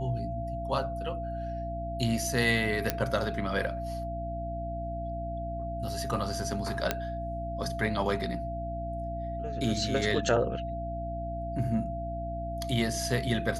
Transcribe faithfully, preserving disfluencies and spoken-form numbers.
veinticuatro hice Despertar de Primavera. No sé si conoces ese musical, o Spring Awakening. Lo, y lo he escuchado. El, uh-huh, y, ese, y el,